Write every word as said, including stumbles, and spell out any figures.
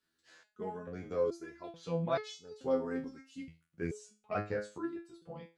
go over and leave those. They help so much. That's why we're able to keep this podcast free at this point.